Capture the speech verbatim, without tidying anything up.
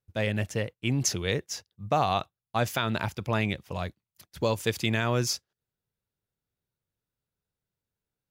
Bayonetta into it, but I found that after playing it for like twelve, fifteen hours,